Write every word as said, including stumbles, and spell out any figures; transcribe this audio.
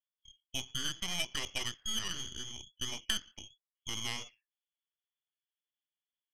porque eso es lo que aparecía en, en, en los textos, ¿verdad?